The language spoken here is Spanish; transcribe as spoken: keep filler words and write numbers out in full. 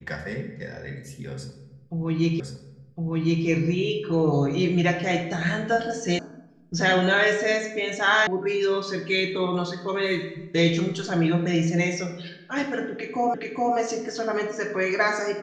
café queda delicioso. Oye, qué, oye, qué rico. Y mira que hay tantas recetas. O sea, una vez piensa, "Ay, aburrido, ser keto, no se come". De hecho, muchos amigos me dicen eso. Ay, pero tú qué comes, qué comes, si es que solamente se puede grasa.